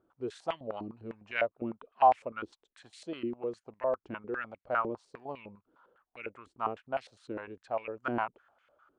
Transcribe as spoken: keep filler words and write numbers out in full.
The someone whom Jack went oftenest to see was the bartender in the Palace Saloon, but it was not necessary to tell her that.